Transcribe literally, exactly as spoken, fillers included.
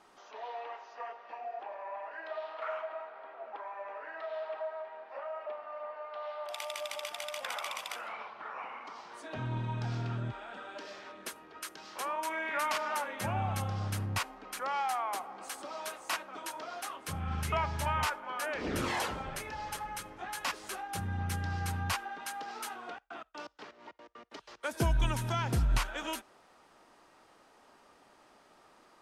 Let's talk on the facts.